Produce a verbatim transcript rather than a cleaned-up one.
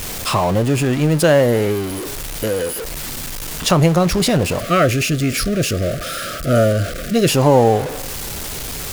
好呢，就是因为在呃唱片刚出现的时候，二十世纪初的时候，呃那个时候